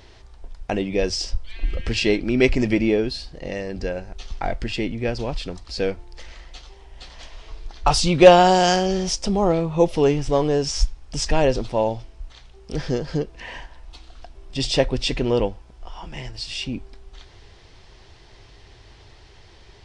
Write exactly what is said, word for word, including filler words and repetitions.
I know you guys appreciate me making the videos, and uh, I appreciate you guys watching them. So I'll see you guys tomorrow, hopefully, as long as the sky doesn't fall. Just check with Chicken Little. Oh man, there's a sheep.